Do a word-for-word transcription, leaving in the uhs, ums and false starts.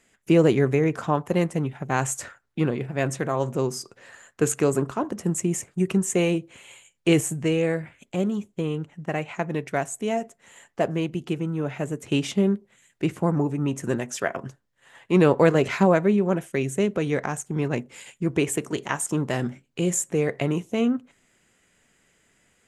feel that you're very confident and you have asked, you know, you have answered all of those, the skills and competencies, you can say, is there anything that I haven't addressed yet that may be giving you a hesitation before moving me to the next round? You know, or like however you want to phrase it, but you're asking me, like, you're basically asking them, is there anything